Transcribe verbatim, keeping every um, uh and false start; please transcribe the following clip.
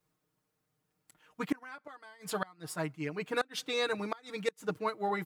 We can wrap our minds around this idea, and we can understand, and we might even get to the point where we